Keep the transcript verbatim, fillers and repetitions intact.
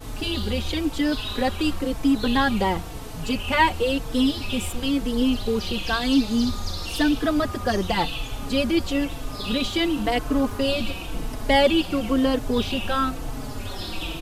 कि वृषण च प्रतिकृति बनांदा ऐ, जित्थै एह् केईं किस्में दियें कोशिकाएं गी संक्रमत करदा ऐ, जेह्दे च वृषण मैक्रोफेज, पेरिटुबुलर कोशिकां,